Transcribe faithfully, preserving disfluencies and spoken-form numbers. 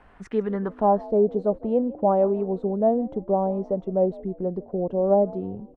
as given in the first stages of the inquiry was all known to Bryce and to most people in the court already.